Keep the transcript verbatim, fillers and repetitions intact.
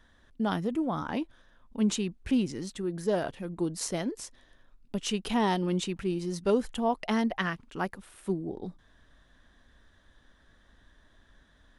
Neither do I, when she pleases to exert her good sense, but she can, when she pleases, both talk and act like a fool.